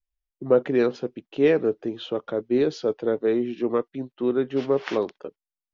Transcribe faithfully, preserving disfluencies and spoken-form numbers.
Uma criança pequena tem sua cabeça através de uma pintura de uma planta.